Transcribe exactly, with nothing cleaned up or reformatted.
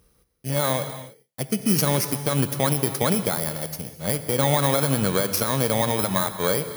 You know, I think he's almost become the twenty to twenty guy on that team, right? They don't want to let him in the red zone. They don't want to let him operate.